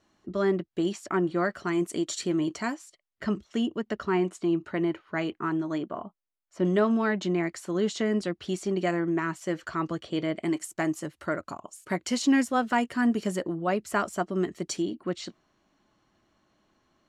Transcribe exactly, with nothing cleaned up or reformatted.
blend based on your client's H T M A test, complete with the client's name printed right on the label. So no more generic solutions or piecing together massive, complicated, and expensive protocols. Practitioners love Vicon because it wipes out supplement fatigue, which